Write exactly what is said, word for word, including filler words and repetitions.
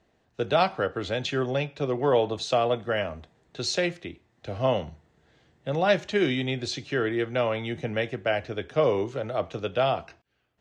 The dock represents your link to the world of solid ground, to safety, to home. In life, too, you need the security of knowing you can make it back to the cove and up to the dock.